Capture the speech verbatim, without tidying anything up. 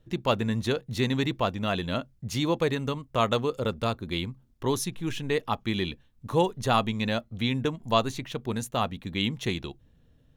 പതിനഞ്ച് ജനുവരി പതിനാലിന് ജീവപര്യന്തം തടവ് റദ്ദാക്കുകയും പ്രോസിക്യൂഷന്റെ അപ്പീലിൽ ഖോ ജാബിംഗിന് വീണ്ടും വധശിക്ഷ പുനഃസ്ഥാപിക്കുകയും ചെയ്തു.